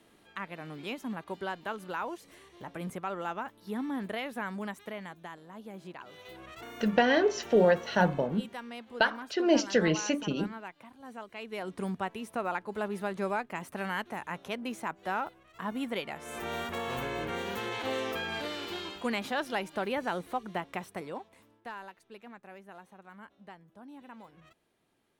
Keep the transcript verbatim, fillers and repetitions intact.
a Granollers amb la Cobla dels Blaus, la Principal Blava i a Manresa amb una estrena de Laia Giral. The band's fourth album, Back to Mystery City, I també podem escoltar la nova sardana de Carles Alcaide, el trompetista de la Cobla Bisbal Jove, que ha estrenat aquest dissabte a Vidreres. Coneixes la història del foc de Castelló? Te l'expliquem a través de la sardana d'Antònia Gramont.